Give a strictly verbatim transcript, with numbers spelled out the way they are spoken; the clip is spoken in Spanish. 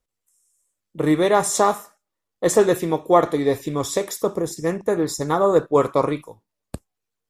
Rivera Schatz es el decimocuarto y decimosexto Presidente del Senado de Puerto Rico.